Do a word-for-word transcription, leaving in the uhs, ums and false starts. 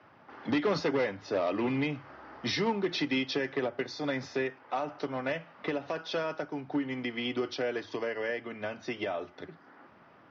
Di conseguenza, alunni, Jung ci dice che la persona in sé altro non è che la facciata con cui un individuo cela il suo vero ego innanzi agli altri.